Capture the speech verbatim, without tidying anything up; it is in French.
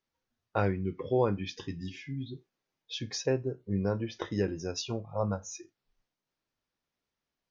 À une pro-industrie diffuse succède une industrialisation ramassée.